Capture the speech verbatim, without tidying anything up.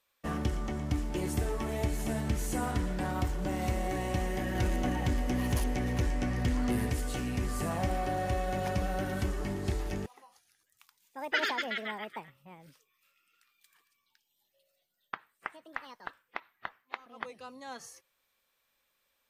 Pakita ko sa akin, hindi ko nakakita. Yan. Setting ko kaya to. Mga kaboy kamnyas.